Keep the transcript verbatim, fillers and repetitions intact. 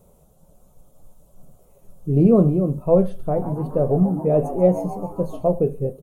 Leonie und Paul streiten sich darum, wer als erstes auf das Schaukelpferd